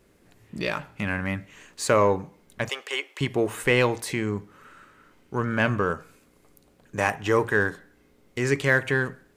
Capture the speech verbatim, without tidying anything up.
Yeah. You know what I mean? So I think pe- people fail to remember that Joker is a character